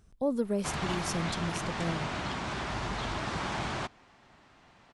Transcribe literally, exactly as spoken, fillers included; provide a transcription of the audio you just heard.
All the rest will you send to Mister Bell.